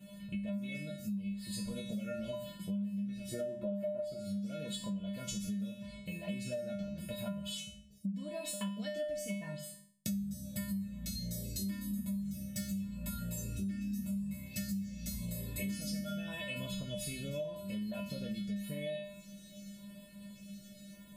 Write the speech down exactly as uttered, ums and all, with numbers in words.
y también de si se puede cobrar o no una indemnización por catástrofes naturales como la que han sufrido en la isla de La Palma. Empezamos. Duros a cuatro pesetas. Esta semana hemos conocido el dato del I P C